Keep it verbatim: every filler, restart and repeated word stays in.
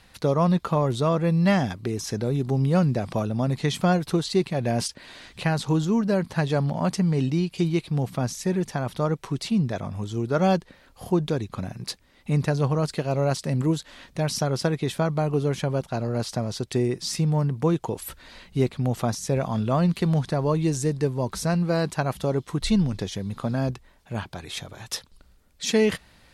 طرفداران کارزار نه به صدای بومیان در پارلمان کشور توصیه کرده است که از حضور در تجمعات ملی که یک مفسر طرفدار پوتین در آن حضور دارد خودداری کنند. این تظاهرات که قرار است امروز در سراسر کشور برگزار شود قرار است توسط سیمون بویکوف، یک مفسر آنلاین که محتوای ضد واکسن و طرفدار پوتین منتشر می کند، رهبری شود. شیخ